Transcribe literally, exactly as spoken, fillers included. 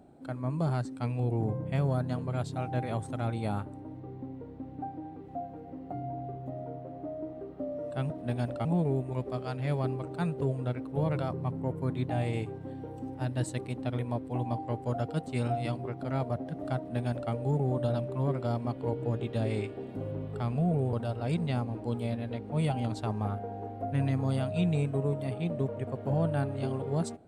akan membahas kanguru, hewan yang berasal dari Australia. Dengan kanguru merupakan hewan berkantung dari keluarga Macropodidae. Ada sekitar lima puluh makropoda kecil yang berkerabat dekat dengan kanguru dalam keluarga Macropodidae. Kanguru dan lainnya mempunyai nenek moyang yang sama. Nenek moyang ini dulunya hidup di pepohonan yang luas